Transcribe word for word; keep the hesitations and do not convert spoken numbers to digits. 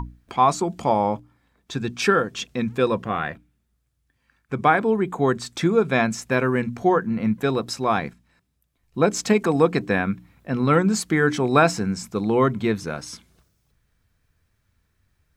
Apostle Paul to the church in Philippi. The Bible records two events that are important in Philip's life. Let's take a look at them and learn the spiritual lessons the Lord gives us.